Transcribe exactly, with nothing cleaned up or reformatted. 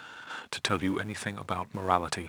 to tell you anything about morality.